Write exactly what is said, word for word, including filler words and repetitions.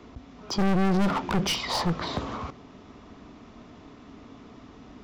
телевизор включи секс